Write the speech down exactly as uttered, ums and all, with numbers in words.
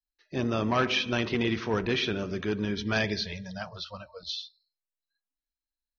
in the March nineteen eighty-four edition of the Good News magazine, and that was when it was